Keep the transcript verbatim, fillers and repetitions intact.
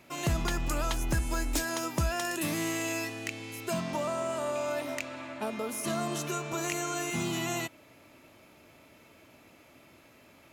Мне бы просто поговорить с тобой обо всем, что было и есть.